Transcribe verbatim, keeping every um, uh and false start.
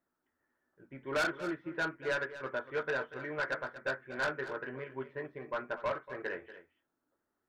El titular sol·licita ampliar l'explotació per assolir una capacitat final de quatre mil vuit-cents cinquanta porcs en greix.